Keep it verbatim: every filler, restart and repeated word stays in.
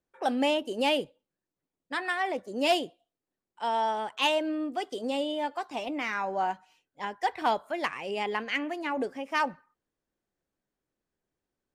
rất là mê chị Nhi. Nó nói là chị Nhi, uh, em với chị Nhi có thể nào uh, uh, kết hợp với lại làm ăn với nhau được hay không?